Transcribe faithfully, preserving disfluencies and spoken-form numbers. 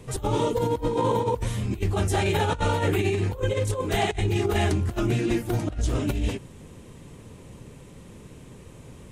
Tobu, niko tayari, unitume niwe mkamilifu machoni